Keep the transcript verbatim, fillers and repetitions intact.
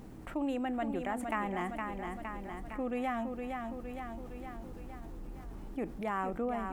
พรุ่งนี้มันวันหยุดราชการนะรู้หรือยังรู้หรือยังหยุดยาวด้วย